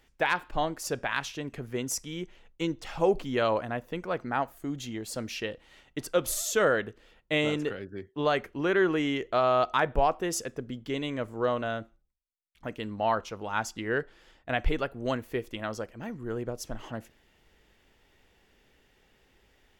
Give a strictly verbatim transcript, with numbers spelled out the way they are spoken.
Daft Punk, Sebastian Kavinsky in Tokyo, and I think like Mount Fuji or some shit. It's absurd. And that's crazy. Like literally, uh, I bought this at the beginning of Rona, like in March of last year, and I paid like one hundred fifty dollars, and I was like, am I really about to spend one hundred fifty dollars?